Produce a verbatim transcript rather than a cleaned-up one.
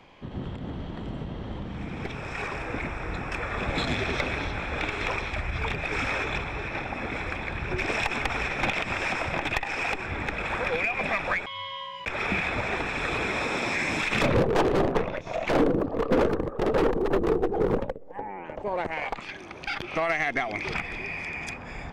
Thought I had that one.